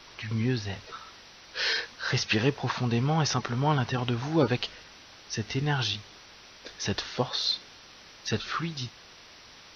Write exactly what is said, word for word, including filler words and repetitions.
du mieux-être. Respirez profondément et simplement à l'intérieur de vous avec cette énergie, cette force, cette fluidité